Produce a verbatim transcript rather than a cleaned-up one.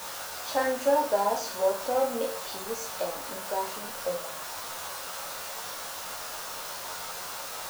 Chandra Das Water Makepeace and Ibrahim O.